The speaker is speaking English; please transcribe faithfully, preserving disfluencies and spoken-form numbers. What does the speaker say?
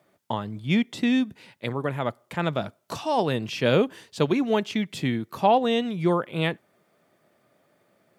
on YouTube, and we're going to have a kind of a call-in show. So we want you to call in your answer.